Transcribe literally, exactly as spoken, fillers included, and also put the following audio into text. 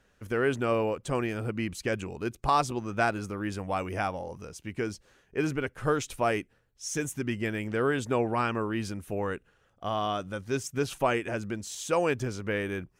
if there is no Tony and Khabib scheduled. It's possible that that is the reason why we have all of this, because it has been a cursed fight since the beginning. There is no rhyme or reason for it. Uh, that this this fight has been so anticipated.